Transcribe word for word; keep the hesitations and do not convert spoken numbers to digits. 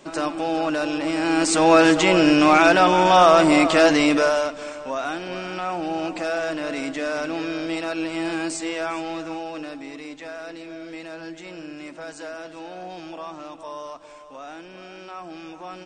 تقول الإنس والجن على الله كذبا وأنه كان رجال من الإنس يعوذون برجال من الجن فزادوهم رهقا وأنهم ظنوا